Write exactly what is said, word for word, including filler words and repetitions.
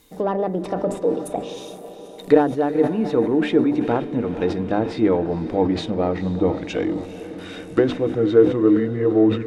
Spektakularna bitka kod Stubice. Grad Zagreb nije se oglušio biti partnerom prezentacije o ovom povijesno važnom događaju. Besplatne zetove linije vozit